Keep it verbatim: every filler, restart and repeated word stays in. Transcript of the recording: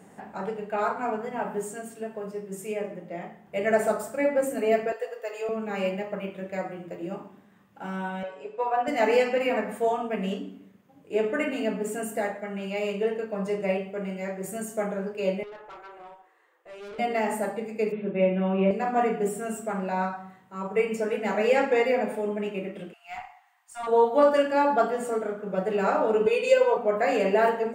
அதுக்கு காரணம் வந்து நான் பிஸ்னஸில் கொஞ்சம் பிஸியாக இருந்துட்டேன். என்னோடய சப்ஸ்கிரைபர்ஸ் நிறைய பேர்த்துக்கு தெரியும் நான் என்ன பண்ணிகிட்ருக்கேன் அப்படின்னு தெரியும். இப்போ வந்து நிறைய பேர் எனக்கு ஃபோன் பண்ணி எப்படி நீங்கள் பிஸ்னஸ் ஸ்டார்ட் பண்ணீங்க, எங்களுக்கு கொஞ்சம் கைட் பண்ணுங்கள், பிஸ்னஸ் பண்ணுறதுக்கு என்னென்ன பண்ணணும், என்னென்ன சர்டிஃபிகேட்ஸ் வேணும், என்ன மாதிரி பிஸ்னஸ் பண்ணலாம் அப்படின்னு சொல்லி நிறையா பேர் எனக்கு ஃபோன் பண்ணி கேட்டுட்ருக்கீங்க. ஸோ ஒவ்வொருத்தருக்கா பதில் சொல்கிறதுக்கு பதிலாக ஒரு வீடியோவை போட்டால் எல்லாருக்குமே